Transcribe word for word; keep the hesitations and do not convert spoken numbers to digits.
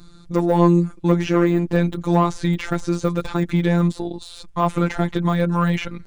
The long, luxuriant and glossy tresses of the Typee damsels often attracted my admiration.